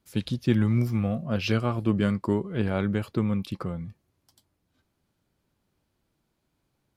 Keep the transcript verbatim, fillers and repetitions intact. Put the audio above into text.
fait quitter le mouvement à Gerardo Bianco et à Alberto Monticone.